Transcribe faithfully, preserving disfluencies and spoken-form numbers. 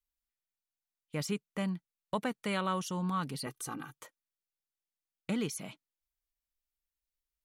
Ja sitten opettaja lausuu maagiset sanat. Eli se.